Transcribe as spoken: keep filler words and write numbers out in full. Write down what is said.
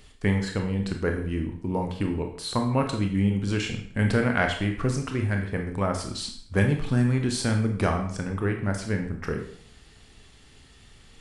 Things coming into better view, the long queue looked somewhat to the Union position, and Turner Ashby presently handed him the glasses. Then he plainly discerned the guns and a great mass of infantry.